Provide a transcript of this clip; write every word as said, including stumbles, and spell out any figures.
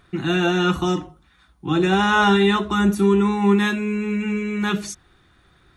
آخر ولا يقتلون النفس